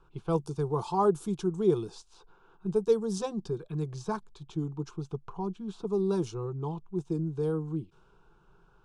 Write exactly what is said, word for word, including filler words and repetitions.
He felt that they were hard-featured realists, and that they resented an exactitude which was the produce of a leisure not within their reach.